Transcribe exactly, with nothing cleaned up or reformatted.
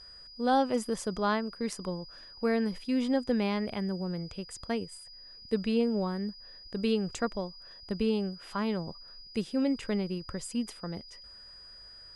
Love is the sublime crucible wherein the fusion of the man and the woman takes place. The being one, the being triple, the being final, the human trinity proceeds from it.